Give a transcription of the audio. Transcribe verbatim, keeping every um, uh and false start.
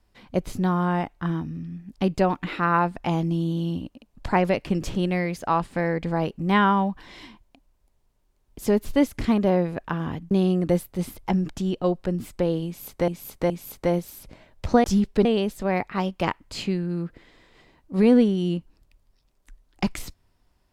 It's not, um, I don't have any private containers offered right now. So it's this kind of uh, this this empty open space, this this this place, deep place where I get to really explore